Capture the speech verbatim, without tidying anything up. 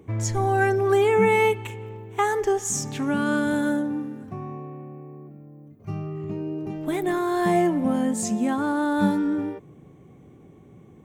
torn lyric and a strum. When I was young,